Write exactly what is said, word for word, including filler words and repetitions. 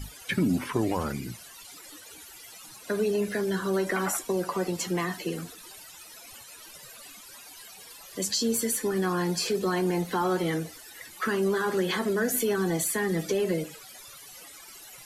two for one. A reading from the Holy Gospel according to Matthew. As Jesus went on, two blind men followed him, crying loudly, "Have mercy on us, Son of David."